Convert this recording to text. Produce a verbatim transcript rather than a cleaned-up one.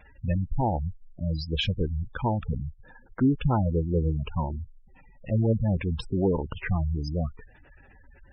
Then Tom, as the shepherd had called him, grew tired of living at home, and went out into the world to try his luck.